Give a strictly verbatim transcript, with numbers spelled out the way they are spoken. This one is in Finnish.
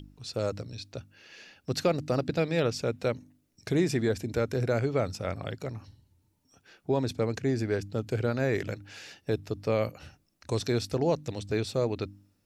säätämistä. Mutta se kannattaa aina pitää mielessä, että kriisiviestintää tehdään hyvän sään aikana. Huomispäivän kriisiviestintää tehdään eilen. Et tota, koska jos sitä luottamusta ei ole saavutettu